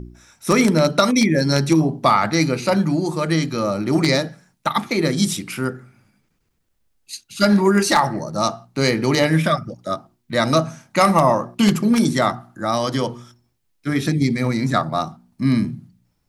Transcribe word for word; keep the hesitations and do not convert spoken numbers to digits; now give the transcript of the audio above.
所以呢，当地人呢就把这个山竹和这个榴莲搭配着一起吃，山竹是下火的，对，榴莲是上火的，两个刚好对冲一下，然后就对身体没有影响了。嗯。